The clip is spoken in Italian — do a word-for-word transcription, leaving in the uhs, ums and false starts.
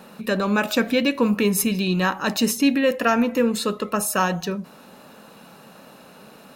da un marciapiede con pensilina accessibile tramite un sottopassaggio.